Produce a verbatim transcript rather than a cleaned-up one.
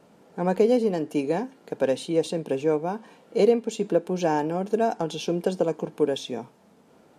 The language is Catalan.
Amb aquella gent antiga, que pareixia sempre jove, era impossible posar en ordre els assumptes de la corporació.